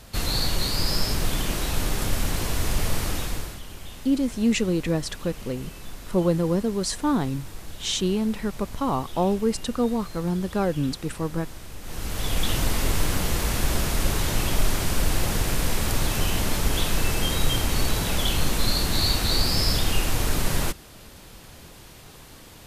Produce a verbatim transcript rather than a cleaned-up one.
Edith usually dressed quickly, for when the weather was fine, she and her papa always took a walk around the gardens before breakfast.